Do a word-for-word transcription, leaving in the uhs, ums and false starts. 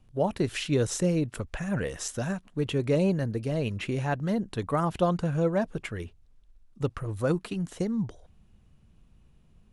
What if she essayed for Paris that which again and again she had meant to graft onto her repertory? The provoking thimble.